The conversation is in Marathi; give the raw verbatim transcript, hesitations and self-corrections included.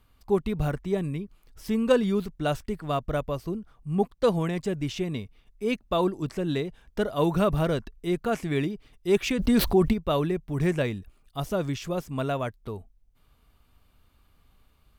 कोटी भारतीयांनी सिंगल युज प्लास्टिक वापरापासून मुक्त होण्याच्या दिशेने एक पाऊल उचलले तर अवघा भारत एकाच वेळी एकशे तीस कोटी पावले पुढे जाईल, असा विश्वास मला वाटतो.